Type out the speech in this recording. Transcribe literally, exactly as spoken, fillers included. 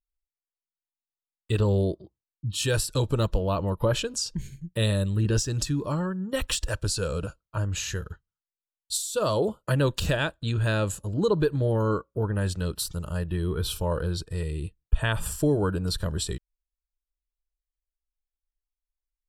it'll just open up a lot more questions and lead us into our next episode, I'm sure. So I know, Kat, you have a little bit more organized notes than I do as far as a path forward in this conversation.